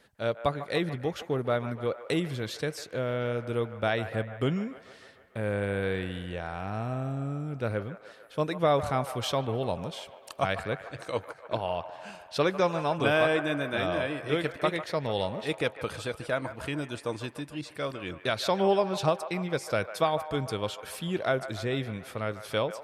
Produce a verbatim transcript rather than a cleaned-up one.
Uh, pak ik even de boxscore erbij, want ik wil even zijn stats uh, er ook bij hebben. Uh, ja, daar hebben we hem. Dus, want ik wou gaan voor Sander Hollanders, oh, eigenlijk. Ik ook. Oh. Zal ik dan een andere nee, pakken? Nee, nee, nee. Nou, nee. Ik, ik heb, pak ik, ik Sander Hollanders? Ik heb gezegd dat jij mag beginnen, dus dan zit dit risico erin. Ja, Sander Hollanders had in die wedstrijd twaalf punten, was vier uit zeven vanuit het veld.